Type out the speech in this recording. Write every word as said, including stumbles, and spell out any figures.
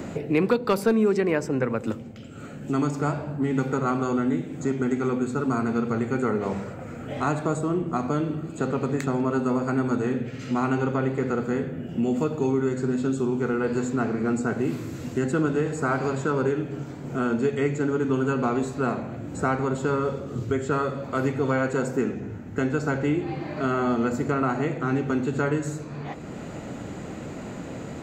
नेमकं कसं नियोजन या संदर्भातलं? नमस्कार, मी doctor Ram Rawlani, chief medical officer महानगरपालिका जळगाव. आजपासून आपण छत्रपती शाहू महाराज दवाखान्यामध्ये महानगरपालिकेतर्फे मोफत कोविड वॅक्सिनेशन सुरू केलेलं आहे ज्येष्ठ नागरिकांसाठी. याच्यामध्ये साठ वर्षावरील जे एक जानेवारी दोन हजार बावीसला साठ वर्षापेक्षा अधिक वयाचे असतील त्यांच्यासाठी लसीकरण आहे आणि पंचेचाळीस